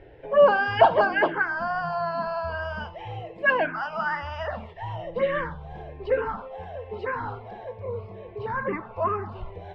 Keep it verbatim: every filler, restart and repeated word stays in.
Sai, Manuel. Ya, ya, ya, ya no importa.